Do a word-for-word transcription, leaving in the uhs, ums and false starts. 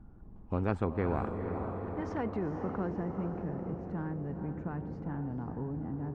揾緊數機話。Yes, I do, because I think uh, it's time that we try to stand on our own and